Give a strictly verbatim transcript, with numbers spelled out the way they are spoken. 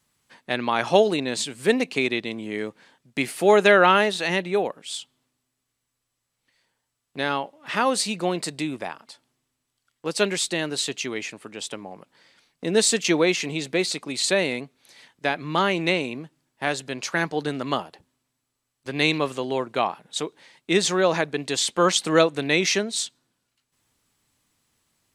and my holiness vindicated in you before their eyes and yours. Now, how is he going to do that? Let's understand the situation for just a moment. In this situation, he's basically saying that my name has been trampled in the mud, the name of the Lord God. So Israel had been dispersed throughout the nations.